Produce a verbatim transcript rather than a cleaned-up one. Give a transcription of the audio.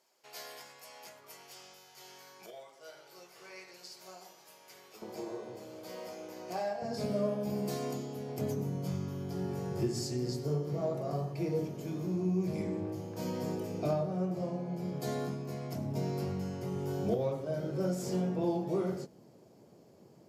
More than the greatest love the world has known, this is the love I'll give to you alone. More than the simple words